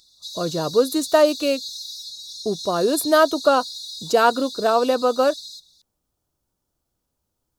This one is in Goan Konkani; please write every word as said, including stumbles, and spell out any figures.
अजापूच दिसता एकेक. उपायूच ना तुका जागरूक रावले बगर.